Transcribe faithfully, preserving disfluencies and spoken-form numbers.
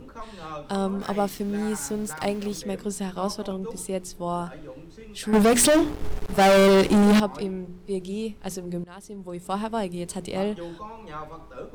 Ähm, aber für mich sonst eigentlich meine größte Herausforderung bis jetzt war Schulwechsel, weil ich habe im B G, also im Gymnasium, wo ich vorher war, ich gehe jetzt H T L,